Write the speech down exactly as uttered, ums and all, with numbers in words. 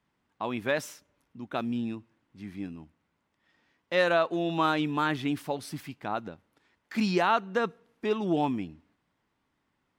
ao invés do caminho divino. Era uma imagem falsificada, criada pelo homem.